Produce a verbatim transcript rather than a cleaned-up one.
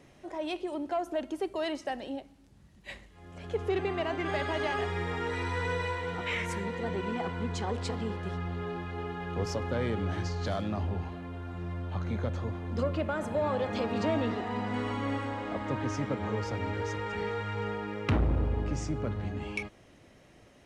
कहिए कि उनका उस लड़की से कोई रिश्ता नहीं है, लेकिन फिर भी मेरा दिल बैठा जा रहा है। सुमित्रा देवी ने अपनी चाल चली थी। हो सकता है ये महज चाल ना हो, हकीकत हो। धोखेबाज वो औरत है, विजय नहीं। अब तो किसी पर भरोसा नहीं कर सकते, किसी पर भी नहीं।